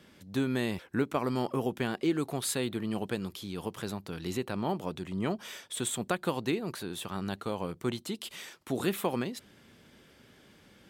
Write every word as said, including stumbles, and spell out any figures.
deux mai, le Parlement européen et le Conseil de l'Union européenne, donc, qui représentent les États membres de l'Union, se sont accordés donc, sur un accord politique pour réformer